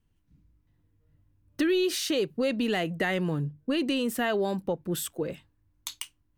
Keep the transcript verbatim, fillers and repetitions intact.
Three shape wey be like diamond wey dey inside one purple square.